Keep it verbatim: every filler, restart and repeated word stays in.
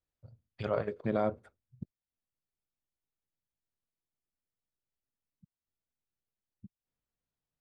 ايه رأيك نلعب؟